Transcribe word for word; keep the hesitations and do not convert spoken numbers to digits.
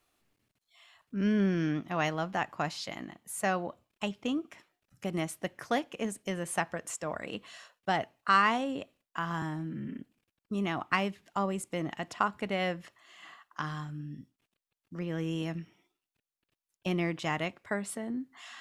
Mm, oh, I love that question. So I think, goodness, the click is is a separate story, but I, um, you know, I've always been a talkative, um, really energetic person.